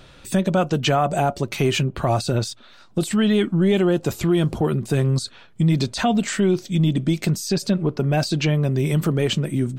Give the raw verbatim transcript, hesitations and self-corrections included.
Think about the job application process. Let's re- reiterate the three important things. You need to tell the truth. You need to be consistent with the messaging and the information that you've